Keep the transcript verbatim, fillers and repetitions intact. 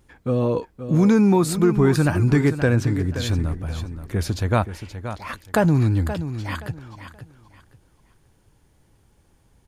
어, 우는 모습을 보여서는 안 되겠다는 생각이 드셨나 봐요. 그래서 제가 약간 우는 연기, 약간, 약간